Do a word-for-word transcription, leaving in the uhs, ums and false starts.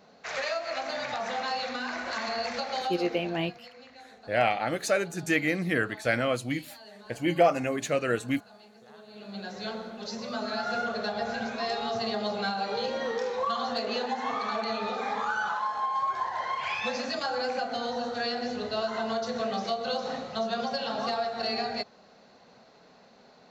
You today, Mike. Yeah, I'm excited to dig in here because I know as we've as we've gotten to know each other, as we've